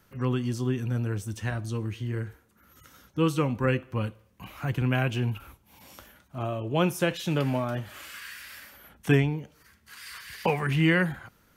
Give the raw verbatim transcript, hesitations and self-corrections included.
really easily. And then there's the tabs over here. Those don't break, but I can imagine uh, one section of my thing over here,